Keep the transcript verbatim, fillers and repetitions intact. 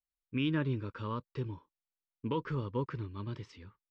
ミナリが変わっても僕は僕のままですよ。